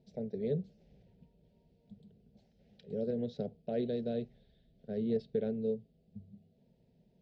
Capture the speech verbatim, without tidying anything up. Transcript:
bastante bien. Y ahora tenemos a Paylaidai ahí esperando